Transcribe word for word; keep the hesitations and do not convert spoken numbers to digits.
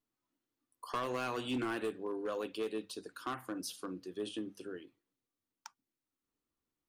Carlisle United were relegated to the Conference from Division Three.